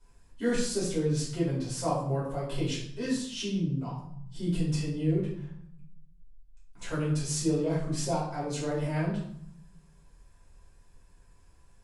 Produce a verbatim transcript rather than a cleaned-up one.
Your sister is given to self-mortification, is she not? He continued, turning to Celia, who sat at his right hand.